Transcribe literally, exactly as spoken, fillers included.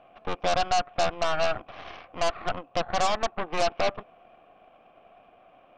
που τώρα να, να, να, το χρόνο που διαθέτει